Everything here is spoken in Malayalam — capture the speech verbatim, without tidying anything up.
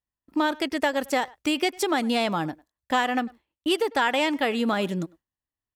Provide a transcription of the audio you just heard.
മാർക്കറ്റ് തകർച്ച തികച്ചും അന്യായമാണ്, കാരണം ഇത് തടയാൻ കഴിയുമായിരുന്നു.